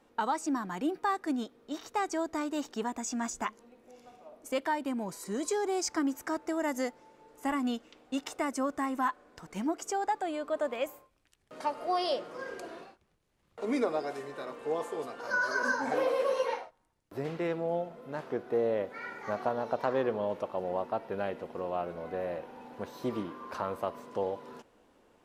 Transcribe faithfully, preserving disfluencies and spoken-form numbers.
淡島マリンパークに生きた状態で引き渡しました。世界でも数十例しか見つかっておらず、さらに生きた状態はとても貴重だということです。かっこいい。海の中で見たら怖そうな感じですね。前例もなくて、なかなか食べるものとかも分かってないところはあるので、もう日々観察と